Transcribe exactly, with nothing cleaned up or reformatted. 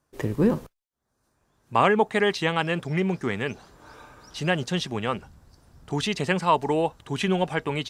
들고요. 마을 목회를 지향하는 독립문교회는 지난 이천십오 년 도시재생사업으로 도시농업 활동이